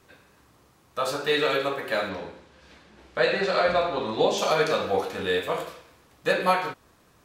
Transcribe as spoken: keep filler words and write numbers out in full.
Daar zit deze uitlaat bekend op. Bij deze uitlaat wordt een losse uitlaatbocht geleverd. Dit maakt het